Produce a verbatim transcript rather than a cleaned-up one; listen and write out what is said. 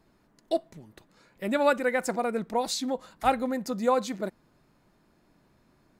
Oh, punto. E andiamo avanti ragazzi a parlare del prossimo argomento di oggi, perché